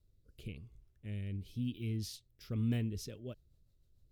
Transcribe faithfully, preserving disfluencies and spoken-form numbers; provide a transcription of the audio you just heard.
king, and he is tremendous at what